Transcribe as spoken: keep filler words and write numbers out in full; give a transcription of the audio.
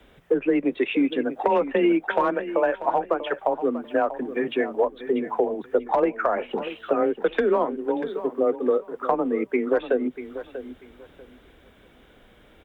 is leading to huge inequality, climate collapse, a whole bunch of problems now converging what's being called the polycrisis. So for too long, the rules of the global economy have been written